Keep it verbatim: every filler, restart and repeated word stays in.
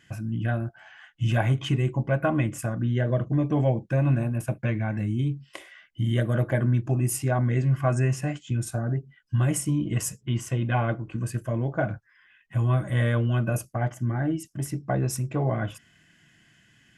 já, já retirei completamente, sabe? E agora, como eu tô voltando, né, nessa pegada aí, e agora eu quero me policiar mesmo e fazer certinho, sabe? Mas sim, esse, esse aí da água que você falou, cara, é uma, é uma das partes mais principais, assim, que eu acho.